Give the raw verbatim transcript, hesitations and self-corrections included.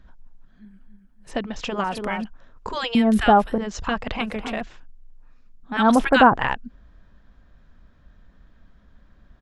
said Mister Losberne, cooling himself with his pocket handkerchief. I almost forgot that.